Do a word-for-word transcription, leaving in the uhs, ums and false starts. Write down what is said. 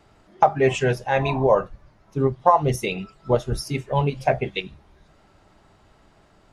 Publishers Amy Ward, though promising, was received only tepidly.